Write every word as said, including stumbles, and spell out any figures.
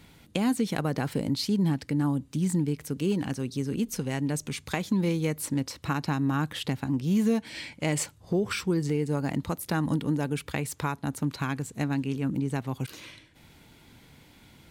Er sich aber dafür entschieden hat, genau diesen Weg zu gehen, also Jesuit zu werden, das besprechen wir jetzt mit Pater Marc Stephan Giese. Er ist Hochschulseelsorger in Potsdam und unser Gesprächspartner zum Tagesevangelium in dieser Woche.